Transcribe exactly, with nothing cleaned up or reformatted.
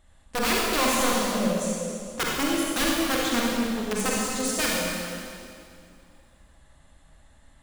The right now is that things unfortunate people result to stay.